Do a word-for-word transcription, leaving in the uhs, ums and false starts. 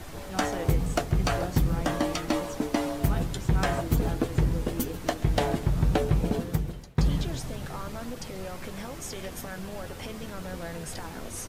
And also, it's it's less writing. It's much precise and stuff as it would be if you had. Teachers think online material can help students learn more depending on their learning styles.